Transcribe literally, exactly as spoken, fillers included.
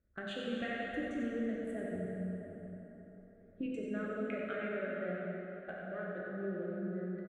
I shall be back to tea at seven. He did not look at either of them, but Margaret knew what he meant.